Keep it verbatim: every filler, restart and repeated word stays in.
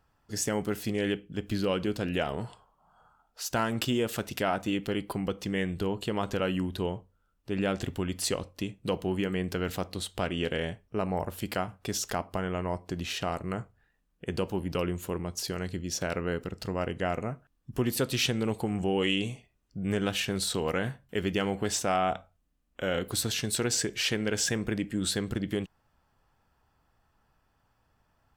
che stiamo per finire l'episodio, tagliamo. Stanchi e affaticati per il combattimento, chiamate l'aiuto degli altri poliziotti, dopo ovviamente aver fatto sparire la morfica che scappa nella notte di Sharn, e dopo vi do l'informazione che vi serve per trovare Garra. I poliziotti scendono con voi nell'ascensore e vediamo questa, eh, questo ascensore se- scendere sempre di più, sempre di più.